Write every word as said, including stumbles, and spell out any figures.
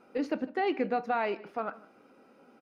Dus dat betekent dat wij van